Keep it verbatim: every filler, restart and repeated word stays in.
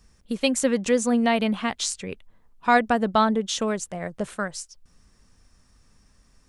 He thinks of a drizzling night in Hatch Street, hard by the bonded shores there, the first.